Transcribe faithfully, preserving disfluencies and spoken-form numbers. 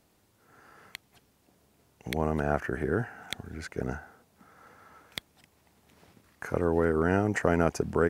what I'm after here. We're just gonna cut our way around, try not to break